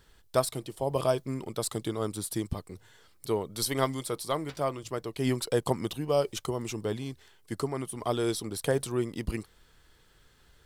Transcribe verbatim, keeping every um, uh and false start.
das könnt ihr vorbereiten und das könnt ihr in eurem System packen. So, deswegen haben wir uns da zusammengetan und ich meinte, okay Jungs, ey, kommt mit rüber, ich kümmere mich um Berlin, wir kümmern uns um alles, um das Catering, ihr bringt